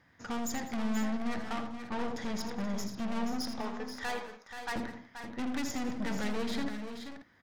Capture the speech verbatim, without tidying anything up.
Concept environment of all takes place in almost all the type, type represent the variation